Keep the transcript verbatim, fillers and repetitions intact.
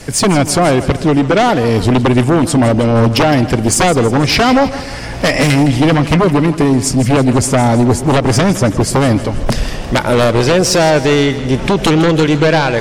Sezione nazionale del Partito Liberale, su Liberi tivù, insomma l'abbiamo già intervistato, lo conosciamo e, e gli chiediamo anche noi ovviamente il significato di questa, di questa, della presenza in questo evento. Ma la presenza di, di tutto il mondo liberale